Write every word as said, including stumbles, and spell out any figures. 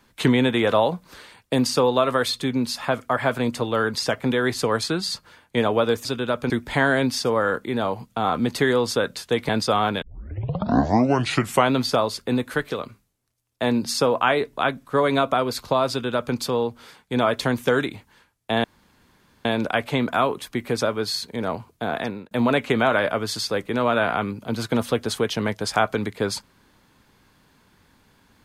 community at all. And so a lot of our students have are having to learn secondary sources, you know, whether it's it up through parents or, you know, uh, materials that they can on. And everyone should find themselves in the curriculum. And so I, I, growing up, I was closeted up until, you know, I turned thirty. And and I came out because I was, you know, uh, and, and when I came out, I, I was just like, you know what, I, I'm I'm just going to flick the switch and make this happen because